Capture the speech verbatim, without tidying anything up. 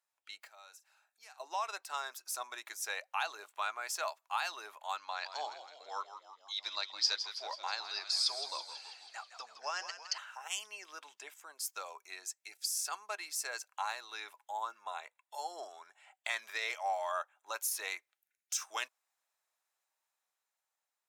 Because, yeah, a lot of the times somebody could say, I live by myself. I live on my own. Or even like we said before, I live solo. Now, the one tiny little difference, though, is if somebody says, I live on my own, and they are, let's say, twenty